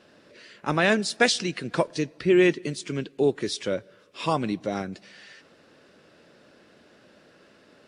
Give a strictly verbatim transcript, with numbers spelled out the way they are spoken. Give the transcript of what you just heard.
and my own specially concocted period instrument orchestra, Harmony Band.